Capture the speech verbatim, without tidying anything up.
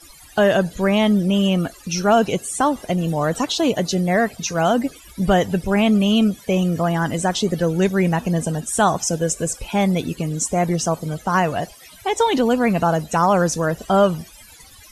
a, a brand name drug itself anymore. It's actually a generic drug, but the brand name thing going on is actually the delivery mechanism itself. So there's this pen that you can stab yourself in the thigh with. And it's only delivering about a dollar's worth of